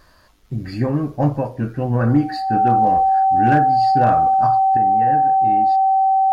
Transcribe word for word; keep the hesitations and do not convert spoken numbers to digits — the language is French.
Xiong remporte le tournoi mixte devant Vladislav Artemiev et